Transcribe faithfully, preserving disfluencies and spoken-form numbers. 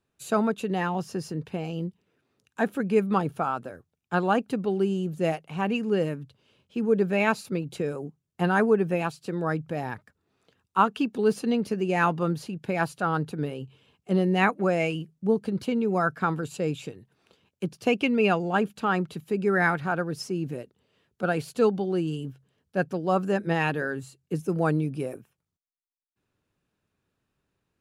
so much analysis and pain. I forgive my father. I like to believe that had he lived, he would have asked me to, and I would have asked him right back. I'll keep listening to the albums he passed on to me, and in that way, we'll continue our conversation. It's taken me a lifetime to figure out how to receive it, but I still believe that the love that matters is the one you give.